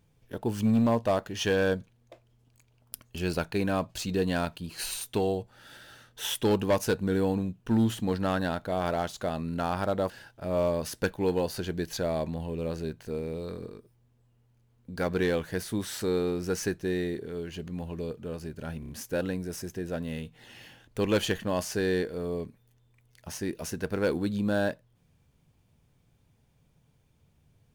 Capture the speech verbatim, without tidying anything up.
jako vnímal tak, že, že za Kanea přijde nějakých sto, sto dvacet milionů plus možná nějaká hráčská náhrada. Uh, spekulovalo se, že by třeba mohl dorazit uh, Gabriel Jesus ze City, uh, že by mohl do, dorazit Raheem Sterling ze City za něj. Tohle všechno asi, uh, asi, asi teprve uvidíme.